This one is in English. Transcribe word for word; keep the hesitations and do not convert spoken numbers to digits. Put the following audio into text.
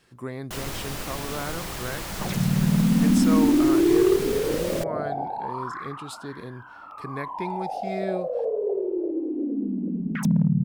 Grand Junction, Colorado, correct? And so uh, if anyone is interested in connecting with you,